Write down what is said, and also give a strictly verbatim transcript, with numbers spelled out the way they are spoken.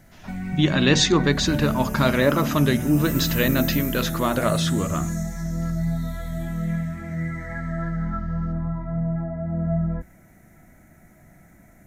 Wie Alessio wechselte auch Carrera von der Juve ins Trainerteam der Squadra Azzurra.